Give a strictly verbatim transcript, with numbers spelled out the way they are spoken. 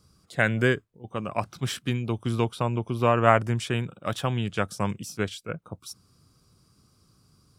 kendi o kadar altmış bin dokuz yüz doksan dokuz dolar verdiğim şeyin açamayacaksam İsveç'te kapısını